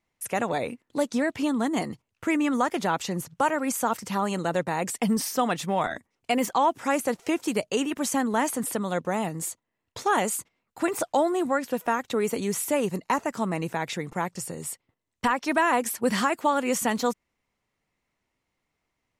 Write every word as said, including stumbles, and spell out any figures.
getaway, like European linen, premium luggage options, buttery soft Italian leather bags, and so much more. And is all priced at fifty to eighty percent less than similar brands. Plus, Quince only works with factories that use safe and ethical manufacturing practices. Pack your bags with high-quality essentials